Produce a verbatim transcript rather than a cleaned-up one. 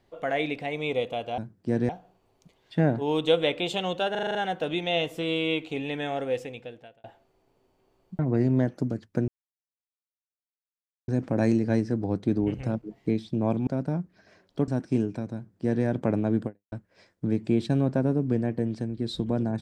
पढ़ाई लिखाई में ही रहता था। क्या रे? अच्छा। तो जब वैकेशन होता था ना तभी मैं ऐसे खेलने में और वैसे निकलता था। हाँ भाई, मैं तो बचपन से पढ़ाई लिखाई से बहुत ही दूर था। वेकेशन नॉर्मल होता था तो साथ खेलता था कि अरे यार पढ़ना भी पड़ेगा। वेकेशन होता था तो बिना टेंशन के सुबह नाश्ता